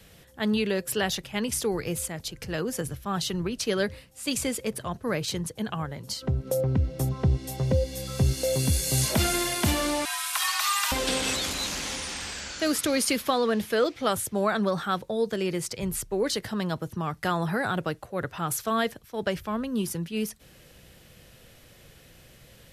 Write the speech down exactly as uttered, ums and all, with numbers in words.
And New Look's Letterkenny store is set to close as the fashion retailer ceases its operations in Ireland. Those stories to follow in full, plus more, and we'll have all the latest in sport coming up with Mark Gallagher at about quarter past five, followed by farming news and views.